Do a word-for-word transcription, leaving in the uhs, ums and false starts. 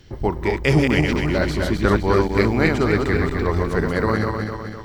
porque es un hecho, ¿verdad? Eso sí te lo puedo decir, es un hecho de que los enfermeros